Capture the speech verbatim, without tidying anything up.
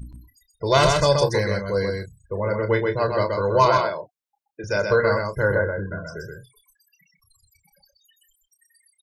The last console game I played, the one I've been waiting to talk about for a while, is that Burnout Paradise Remastered.